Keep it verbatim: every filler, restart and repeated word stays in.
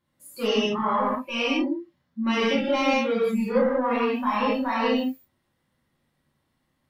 ten of ten multiplied with zero point five five